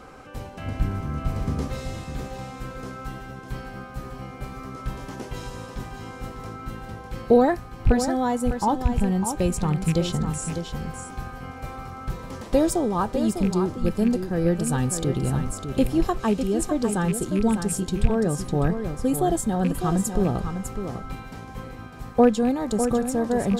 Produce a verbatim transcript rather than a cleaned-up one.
Or personalizing, or personalizing all components all based, components on conditions. based on conditions. There's a lot that There's you can do that within can the Courier Design, Design Studio. Studio. If you have ideas you have for designs ideas that you want to see tutorials for, tutorials please for, let us know in the comments below. Comments below. Or join our Discord, or join server, our Discord and